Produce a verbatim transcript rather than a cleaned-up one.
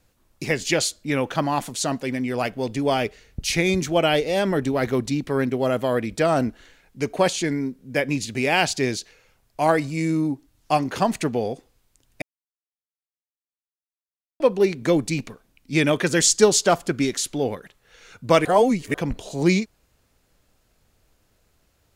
has just, you know, come off of something and you're like, well, do I change what I am or do I go deeper into what I've already done? The question that needs to be asked is, are you uncomfortable? Probably go deeper, you know, because there's still stuff to be explored. But it's always complete